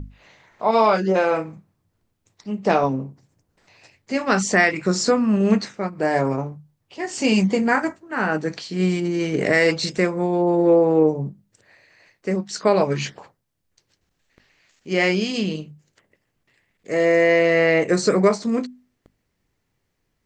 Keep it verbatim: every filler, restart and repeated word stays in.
Olha, então, tem uma série que eu sou muito fã dela, que assim, tem nada com nada, que é de terror, terror psicológico. E aí, é, eu, sou- eu gosto muito.